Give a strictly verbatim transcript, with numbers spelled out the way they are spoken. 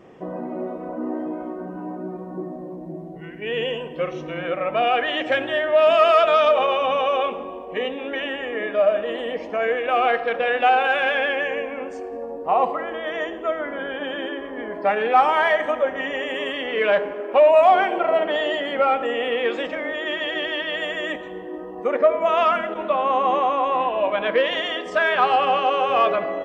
Winterstürme wichen die Wonne, in milder Lichter leuchtet der Lenz, auf linder Licht ein Leid und Giele, wundern wie man dir sich wiegt, durch Wald und Oben weht sein Atem,